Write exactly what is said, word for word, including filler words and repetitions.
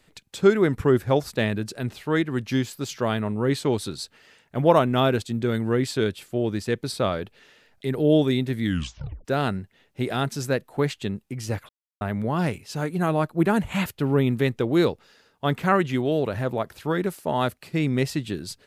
two, to improve health standards, and three, to reduce the strain on resources. And what I noticed in doing research for this episode, in all the interviews done, he answers that question exactly the same way. So, you know, like, we don't have to reinvent the wheel. I encourage you all to have like three to five key messages